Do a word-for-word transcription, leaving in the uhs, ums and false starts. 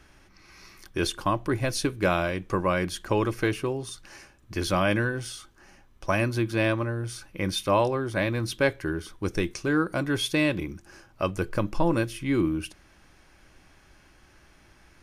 This comprehensive guide provides code officials, designers, plans examiners, installers, and inspectors with a clear understanding of the components used